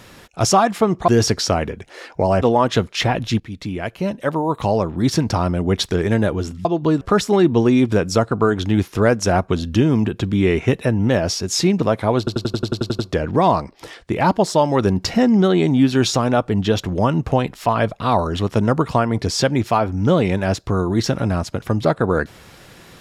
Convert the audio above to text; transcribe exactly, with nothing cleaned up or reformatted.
Aside from this excited, while at the launch of ChatGPT, I can't ever recall a recent time in which the internet was probably personally believed that Zuckerberg's new Threads app was doomed to be a hit and miss. It seemed like I was dead wrong. The app saw more than ten million users sign up in just one point five hours, with the number climbing to seventy-five million as per a recent announcement from Zuckerberg.